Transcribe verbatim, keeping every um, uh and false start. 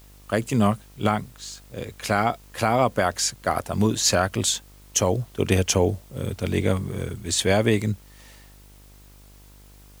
rigtig nok langs øh, Klar, Klarabergsgata mod Serkels Torv. Det var det her torv, øh, der ligger øh, ved Sværvæggen.